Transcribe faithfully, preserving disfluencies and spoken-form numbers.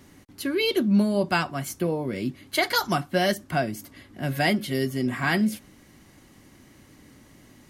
To read more about my story, check out my first post, Adventures in Hans